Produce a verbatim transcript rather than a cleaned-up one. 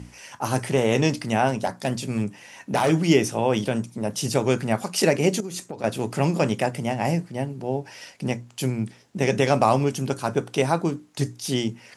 아, 그래. 애는 그냥 약간 좀 날 위해서 이런 그냥 지적을 그냥 확실하게 해주고 싶어가지고 그런 거니까 그냥, 아유, 그냥 뭐, 그냥 좀 내가, 내가 마음을 좀 더 가볍게 하고 듣지.